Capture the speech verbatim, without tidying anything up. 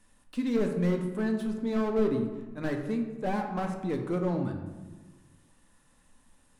Kitty has made friends with me already, and I think that must be a good omen.